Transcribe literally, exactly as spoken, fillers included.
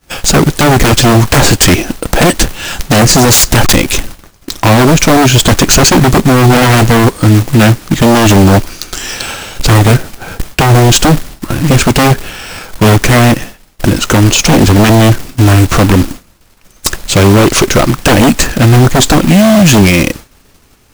So then we go to Audacity, Pet. Now this is a static. I always try and use a static, so it's a little bit more reliable and, you know, you can use them more. So we go, do we install? Right, yes we do. We'll OK it, and it's gone straight into the menu, no problem. So we wait for it to update, and then we can start using it.